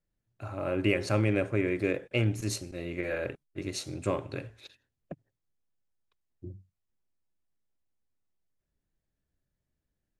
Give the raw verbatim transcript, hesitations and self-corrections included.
呃脸上面呢会有一个 M 字形的一个一个形状，对。